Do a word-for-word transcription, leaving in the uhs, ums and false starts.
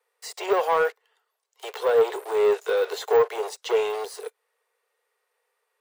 Steelheart, he played with uh, the Scorpions' James